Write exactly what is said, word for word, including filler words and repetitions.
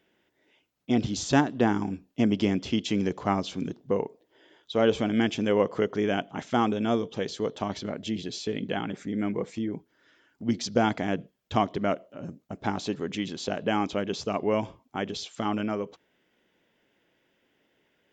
And he sat down and began teaching the crowds from the boat. So I just want to mention there real quickly that I found another place where it talks about Jesus sitting down. If you remember a few weeks back, I had talked about a, a passage where Jesus sat down. So I just thought, well, I just found another place.